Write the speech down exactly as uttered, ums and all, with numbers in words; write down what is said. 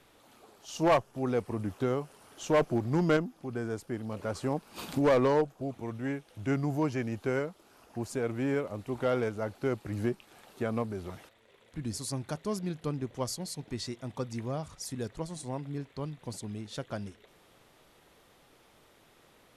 soit pour les producteurs, soit pour nous-mêmes, pour des expérimentations, ou alors pour produire de nouveaux géniteurs, pour servir en tout cas les acteurs privés qui en ont besoin. Plus de soixante-quatorze mille tonnes de poissons sont pêchées en Côte d'Ivoire sur les trois cent soixante mille tonnes consommées chaque année.